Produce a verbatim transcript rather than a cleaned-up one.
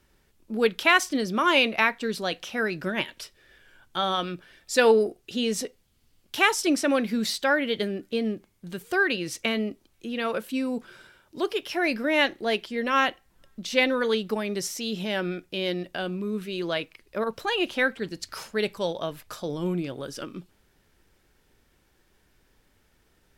would cast in his mind actors like Cary Grant. Um, so he's casting someone who started it in, in the thirties. And, you know, if you look at Cary Grant, like, you're not generally going to see him in a movie like, or playing a character that's critical of colonialism.